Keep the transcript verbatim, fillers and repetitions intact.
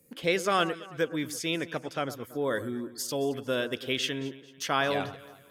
Kazon that we've seen a couple times before, who sold the the Cation child. Yeah.